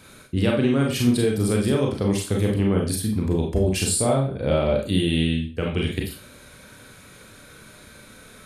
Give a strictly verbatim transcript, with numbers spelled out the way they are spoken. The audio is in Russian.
И я понимаю, почему тебя это задело, потому что, как я понимаю, действительно было полчаса, и там были какие-то